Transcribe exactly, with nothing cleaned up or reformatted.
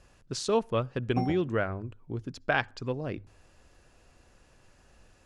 The sofa had been wheeled round with its back to the light.